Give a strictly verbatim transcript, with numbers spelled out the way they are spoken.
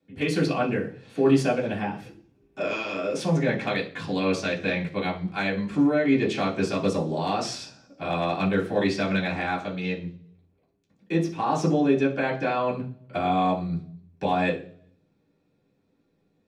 Pacers under forty-seven and a half. Uh, this one's going to cut it close, I think, but I'm I'm ready to chalk this up as a loss. Uh, under forty-seven and a half. I mean, it's possible they dip back down, um, but